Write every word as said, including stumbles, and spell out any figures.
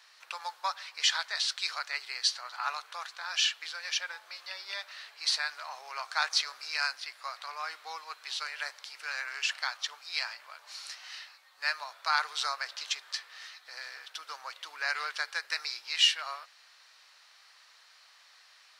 tomokba, és hát ez kihat egyrészt az állattartás bizonyos eredményeire, hiszen ahol a kálcium hiányzik a talajból, ott bizony rendkívül erős kálcium hiány van. Nem a párhuzam egy kicsit e, tudom, hogy túl erőltetett, de mégis a